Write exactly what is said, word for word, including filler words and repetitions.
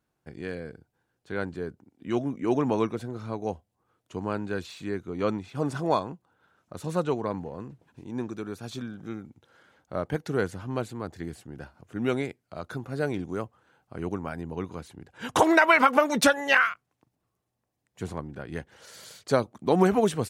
예, 제가 이제 욕, 욕을 먹을 거 생각하고 조만자 씨의 그 연, 현 상황 서사적으로 한번 있는 그대로의 사실을 아, 팩트로 해서 한 말씀만 드리겠습니다. 분명히 아, 큰 파장이 일고요. 아, 욕을 많이 먹을 것 같습니다. 콩나물 팡팡 붙였냐? 죄송합니다. 예, 자 너무 해보고 싶었어요.